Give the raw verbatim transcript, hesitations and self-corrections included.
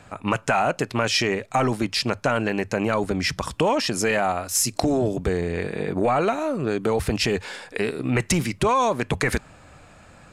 מתת, את מה שאלוביץ' נתן לנתניהו ומשפחתו, שזה הסיקור בוואלה, באופן שמטיב איתו ותוקף את